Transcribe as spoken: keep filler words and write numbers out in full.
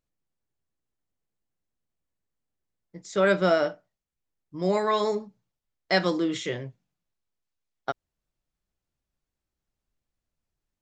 It's sort of a moral evolution.